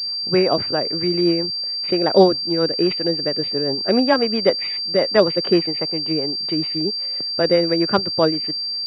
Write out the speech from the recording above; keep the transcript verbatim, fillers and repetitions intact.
way of like really saying like, oh, you know, the A student's a better student. I mean, yeah, maybe that's that that was the case in secondary and J C, but then when you come to poly, it's